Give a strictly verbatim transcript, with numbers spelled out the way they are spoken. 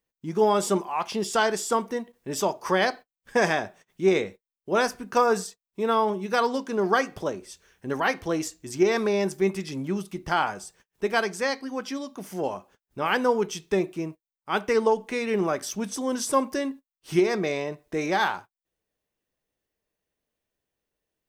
You go on some auction site or something and it's all crap? Yeah. Well, that's because, you know, you got to look in the right place. And the right place is Yeah Man's Vintage and Used Guitars. They got exactly what you're looking for. Now, I know what you're thinking. Aren't they located in like Switzerland or something? Yeah, man, they are.